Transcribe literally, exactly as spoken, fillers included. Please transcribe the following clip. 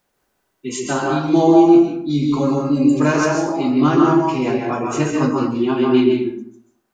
Está inmóvil y con un frasco en mano que al parecer contenía veneno.